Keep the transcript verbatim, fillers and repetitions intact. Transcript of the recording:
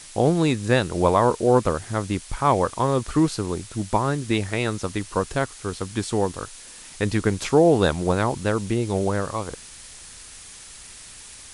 Only then will our order have the power unobtrusively to bind the hands of the protectors of disorder, and to control them without their being aware of it.